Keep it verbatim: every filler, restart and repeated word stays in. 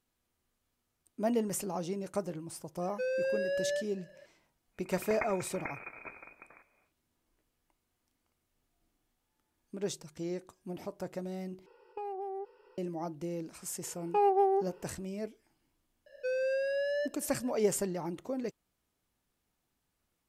ما نلمس العجينة قدر المستطاع، يكون التشكيل بكفاءة وسرعة. مرج دقيق، ونحطها كمان المعدل خصيصا للتخمير. ممكن تستخدموا أي سلة عندكم.